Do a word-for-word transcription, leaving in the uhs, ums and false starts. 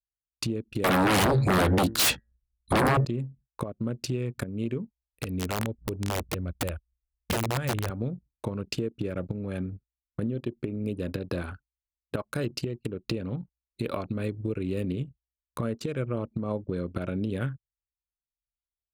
tye pyeraryo nyo abic, manonti kot ma tye ka ngido eni romo pud medde matek, pii ma iyamo kono tye pyerabungwen ma nyuti piny ngic adada, dok ka itye ki lutino i ot ma ibuto iye ni, kono icit irot ma ogweo barania